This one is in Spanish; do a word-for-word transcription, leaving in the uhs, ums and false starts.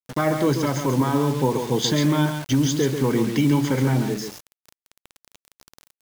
El reparto está formado por Josema Yuste Florentino Fernández,